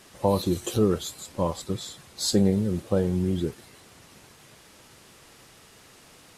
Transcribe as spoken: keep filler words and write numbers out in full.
A party of tourists passed us, singing and playing music.